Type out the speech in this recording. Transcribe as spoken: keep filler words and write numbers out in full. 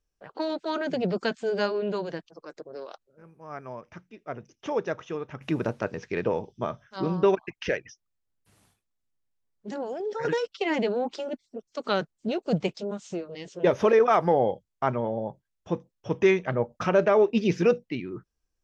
高校の時部活が運動部だったとかってことは。もうあの卓球あの超弱小の卓球部だったんですけれど、まあ、運動は嫌いです。でも運動大嫌いでウォーキングとかよくできますよね。それいや、それはもう、あの、ポ、ポテン、あの、体を維持するっていう